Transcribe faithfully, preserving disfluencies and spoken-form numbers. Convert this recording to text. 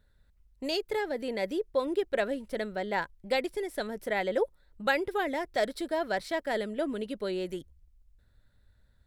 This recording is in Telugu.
నేత్రావతి నది పొంగి ప్రవహించడం వల్ల గడిచిన సంవత్సరాలలో బంట్వాళ తరచుగా వర్షాకాలంలో మునిగిపోయేది.